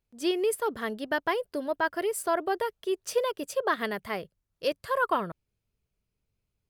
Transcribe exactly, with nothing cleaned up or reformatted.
ଜିନିଷ ଭାଙ୍ଗିବା ପାଇଁ ତୁମ ପାଖରେ ସର୍ବଦା କିଛି ନା କିଛି ବାହାନା ଥାଏ। ଏଥର କ'ଣ?